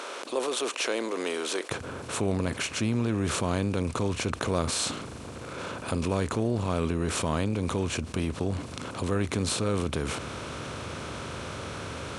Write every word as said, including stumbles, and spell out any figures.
Lovers of chamber music form an extremely refined and cultured class, and like all highly refined and cultured people, are very conservative.